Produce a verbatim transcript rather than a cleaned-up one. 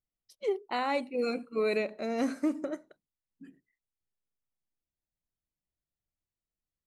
Ai, que loucura. Ah.